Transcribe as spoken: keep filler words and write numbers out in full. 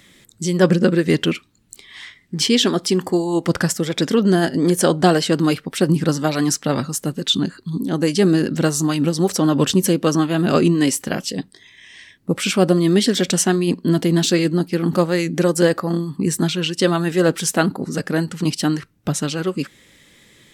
Dzień dobry, dobry wieczór. W dzisiejszym odcinku podcastu Rzeczy Trudne nieco oddalę się od moich poprzednich rozważań o sprawach ostatecznych. Odejdziemy wraz z moim rozmówcą na bocznicę i porozmawiamy o innej stracie. Bo przyszła do mnie myśl, że czasami na tej naszej jednokierunkowej drodze, jaką jest nasze życie, mamy wiele przystanków, zakrętów, niechcianych pasażerów i